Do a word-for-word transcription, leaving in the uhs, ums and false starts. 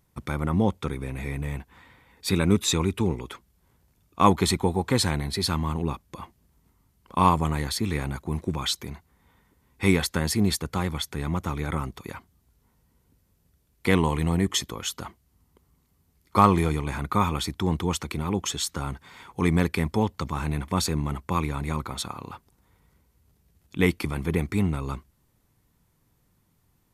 päivänä moottorivenheineen, sillä nyt se oli tullut. Aukesi koko kesäinen sisämaan ulappa. Aavana ja sileänä kuin kuvastin, heijastaen sinistä taivasta ja matalia rantoja. Kello oli noin yksitoista. Kallio, jolle hän kahlasi tuon tuostakin aluksestaan, oli melkein polttava hänen vasemman paljaan jalkansa alla. Leikkivän veden pinnalla